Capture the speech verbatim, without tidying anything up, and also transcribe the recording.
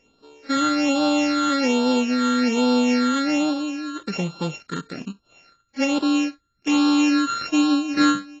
Okay, here's sleeping. Ready, and sing.